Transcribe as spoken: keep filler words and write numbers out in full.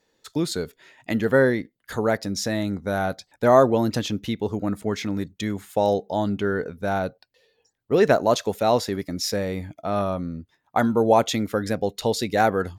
exclusive. And you're very correct in saying that there are well-intentioned people who unfortunately do fall under that, really that logical fallacy, we can say. Um, I remember watching, for example, Tulsi Gabbard